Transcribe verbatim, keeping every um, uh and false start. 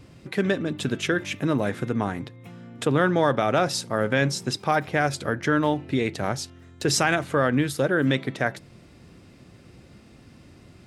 commitment to the church and the life of the mind. To learn more about us, our events, this podcast, our journal, Pietas, to sign up for our newsletter and make your tax